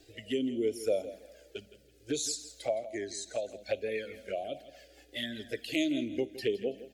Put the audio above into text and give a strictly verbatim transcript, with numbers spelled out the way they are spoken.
begin with, uh, the, this talk is called the Paideia of God, and at the Canon book table,